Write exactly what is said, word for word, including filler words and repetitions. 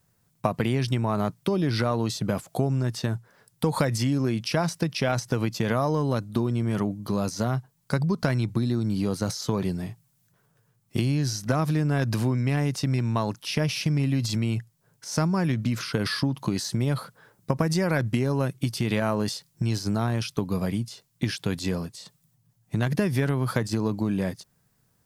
По-прежнему она то лежала у себя в комнате, то ходила и часто-часто вытирала ладонями рук глаза, как будто они были у нее засорены. И, сдавленная двумя этими молчащими людьми, сама любившая шутку и смех, попадя робела и терялась, не зная, что говорить и что делать. Иногда Вера выходила гулять.